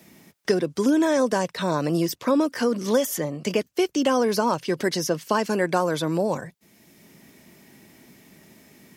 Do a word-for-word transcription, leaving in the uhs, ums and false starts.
Go to Blue Nile dot com and use promo code LISTEN to get fifty dollars off your purchase of five hundred dollars or more.